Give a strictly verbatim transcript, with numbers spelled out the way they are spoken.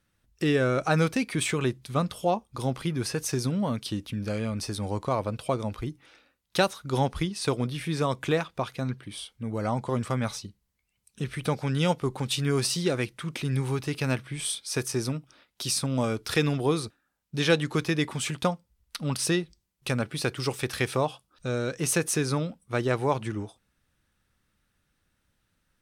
Et euh, à noter que sur les vingt-trois Grands Prix de cette saison, hein, qui est une, d'ailleurs une saison record à vingt-trois Grands Prix, quatre Grands Prix seront diffusés en clair par Canal plus. Donc voilà, encore une fois, merci. Et puis tant qu'on y est, on peut continuer aussi avec toutes les nouveautés Canal plus cette saison, qui sont euh, très nombreuses. Déjà du côté des consultants, on le sait, Canal plus a toujours fait très fort, euh, et cette saison va y avoir du lourd.